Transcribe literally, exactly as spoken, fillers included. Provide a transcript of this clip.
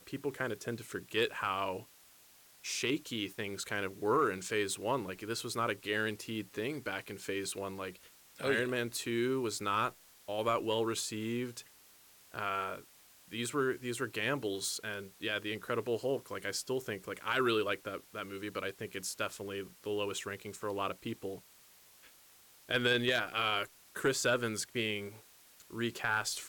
people kind of tend to forget how shaky things kind of were in phase one. Like, this was not a guaranteed thing back in phase one. Like, oh, Iron yeah. Man two was not all that well received. Uh, these were these were gambles, and yeah, the Incredible Hulk. Like, I still think, like, I really like that that movie, but I think it's definitely the lowest ranking for a lot of people. And then yeah, uh, Chris Evans being recast